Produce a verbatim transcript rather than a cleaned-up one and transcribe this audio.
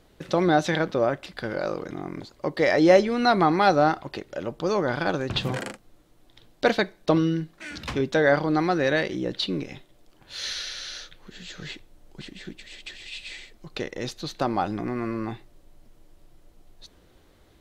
Esto me hace rato, ah, qué cagado, güey, no mames. Ok, ahí hay una mamada. Ok, lo puedo agarrar, de hecho. Perfecto. Y ahorita agarro una madera y ya chingue. Uy, uy, uy, uy, uy, uy, uy, uy. Ok, esto está mal, no, no, no, no, no.